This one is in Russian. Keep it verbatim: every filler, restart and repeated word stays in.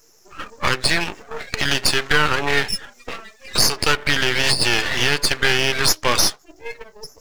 Один или тебя они затопили везде, я тебя еле спас.